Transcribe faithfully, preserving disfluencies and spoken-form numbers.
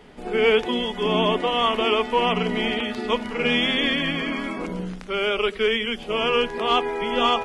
Che tu goda nel farmi soffrir, perché il ciel t'abbia